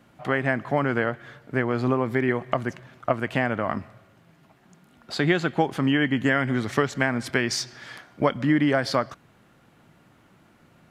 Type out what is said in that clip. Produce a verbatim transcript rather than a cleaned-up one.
right-hand corner there, there was a little video of the, of the Canadarm. So here's a quote from Yuri Gagarin, who was the first man in space. "What beauty I saw